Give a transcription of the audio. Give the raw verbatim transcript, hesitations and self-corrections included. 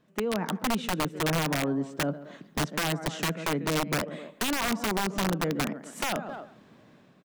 still, I'm pretty sure they still have all of this stuff as far as the structure it did, but and I also wrote some of their grants. So